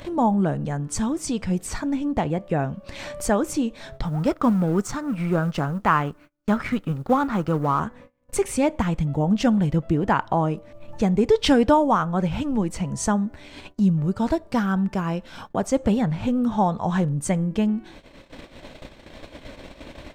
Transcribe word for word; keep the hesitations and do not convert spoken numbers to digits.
希望良人就好似佢親兄弟一樣，就好似同一個母親乳養長大，有血緣關係嘅話，即使喺大庭廣眾嚟到表達愛，人哋都最多話我哋兄妹情深，而唔會覺得尷尬或者俾人輕看我係唔正經。